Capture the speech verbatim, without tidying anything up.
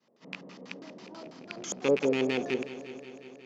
Что ты меня